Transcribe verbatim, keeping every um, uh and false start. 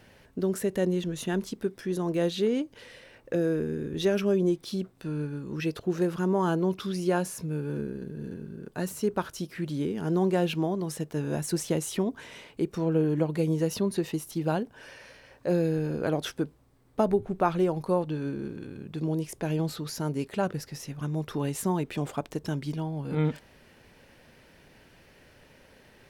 Donc cette année, je me suis un petit peu plus engagée. Euh, j'ai rejoint une équipe euh, où j'ai trouvé vraiment un enthousiasme euh, assez particulier, un engagement dans cette euh, association et pour le, l'organisation de ce festival. Euh, alors, je ne peux pas beaucoup parler encore de, de mon expérience au sein d'Éclat parce que c'est vraiment tout récent et puis on fera peut-être un bilan. Euh, mmh.